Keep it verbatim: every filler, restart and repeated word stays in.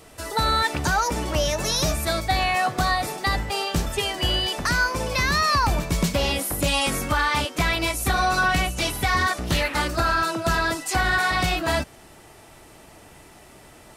Vlog, oh really? So there was nothing to eat. Oh no! This is why dinosaurs disappeared a long, long time ago.